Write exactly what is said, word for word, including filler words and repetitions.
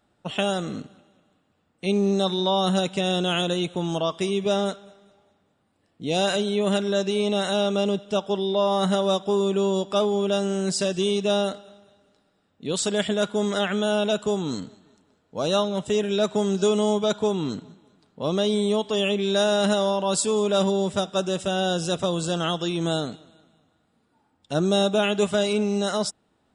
الأرحام إن الله كان عليكم رقيبا يا أيها الذين آمنوا اتقوا الله وقولوا قولا سديدا يصلح لكم أعمالكم ويغفر لكم ذنوبكم ومن يطع الله ورسوله فقد فاز فوزا عظيما. أما بعد فإن أصل